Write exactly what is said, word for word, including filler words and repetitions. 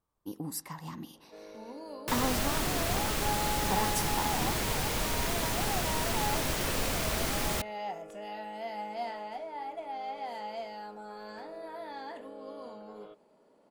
úskaliami. Ale zvládli pracovali.